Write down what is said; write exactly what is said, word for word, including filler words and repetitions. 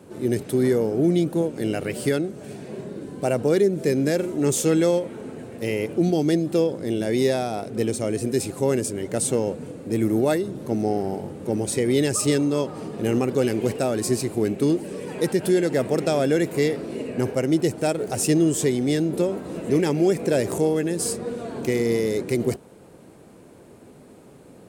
Y un estudio único en la región para poder entender no solo eh, un momento en la vida de los adolescentes y jóvenes, en el caso del Uruguay, como, como se viene haciendo en el marco de la encuesta de adolescencia y juventud. Este estudio lo que aporta valor es que nos permite estar haciendo un seguimiento de una muestra de jóvenes que, que encuestamos.